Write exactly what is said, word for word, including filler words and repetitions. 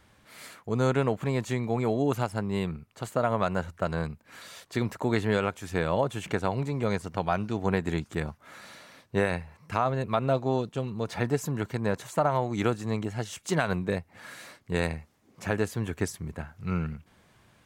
오늘은 오프닝의 주인공이 오오사사님 첫사랑을 만나셨다는 지금 듣고 계시면 연락주세요. 주식회사 홍진경에서 더 만두 보내드릴게요. 예, 다음에 만나고 좀 뭐 잘 됐으면 좋겠네요. 첫사랑하고 이뤄지는 게 사실 쉽진 않은데 예, 잘 됐으면 좋겠습니다. 음.